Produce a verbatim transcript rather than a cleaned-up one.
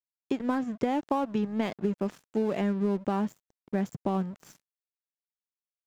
It must therefore be met with a full and robust response.